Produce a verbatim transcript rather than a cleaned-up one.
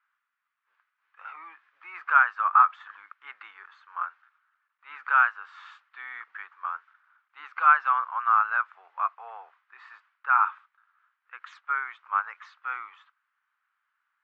Who, these guys are absolute idiots, man. These guys are stupid, man. These guys aren't on our level at all. This is daft. Exposed, man, exposed.